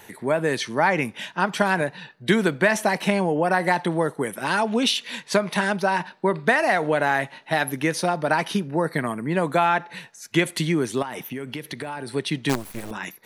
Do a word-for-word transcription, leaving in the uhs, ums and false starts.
Whether it's writing, I'm trying to do the best I can with what I got to work with. I wish sometimes I were better at what I have the gifts of, but I keep working on them. You know, God's gift to you is life. Your gift to God is what you do with your life.